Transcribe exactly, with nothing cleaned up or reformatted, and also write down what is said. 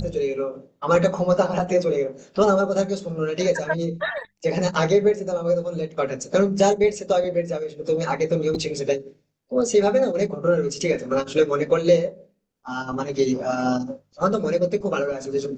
চলে গেলো, আমার একটা ক্ষমতা আমার হাত থেকে চলে গেলো, তখন আমার কথা কেউ শুনলো না। ঠিক আছে, আমি যেখানে আগে বেড যেতাম আমাকে তখন লেট পাঠাচ্ছে, কারণ যার বেড সে তো আগে বেড যাবে, সেটা তুমি আগে তো নিয়ম ছিল সেটাই। তো সেইভাবে না অনেক ঘটনা রয়েছে। ঠিক আছে, মানে আসলে মনে করলে আহ মানে কি আহ আমার তো মনে করতে খুব ভালো লাগছে যেসব